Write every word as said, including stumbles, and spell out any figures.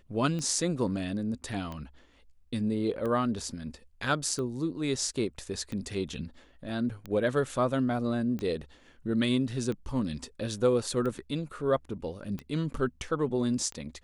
One single man in the town, in the arrondissement, absolutely escaped this contagion, and, whatever Father Madeleine did, remained his opponent as though a sort of incorruptible and imperturbable instinct